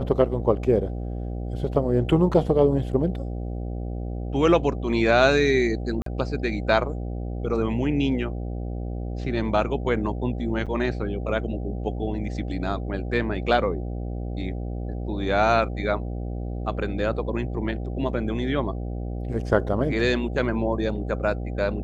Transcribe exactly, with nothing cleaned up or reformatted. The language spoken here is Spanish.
tocar con cualquiera. Eso está muy bien. ¿Tú nunca has tocado un instrumento? Tuve la oportunidad de tener clases de guitarra, pero de muy niño. Sin embargo, pues no continué con eso. Yo era como un poco indisciplinado con el tema. Y claro, y, y estudiar, digamos, aprender a tocar un instrumento como aprender un idioma. Exactamente. Requiere de mucha memoria, mucha práctica, mucha